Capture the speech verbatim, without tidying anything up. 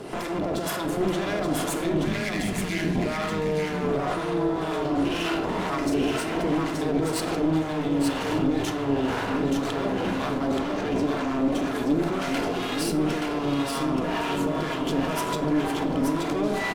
Această înfrângere, am suferit, dar acum am simțit urmate de două săptămâni în meciul sunt foarte concentrați să avem eficiență fizică.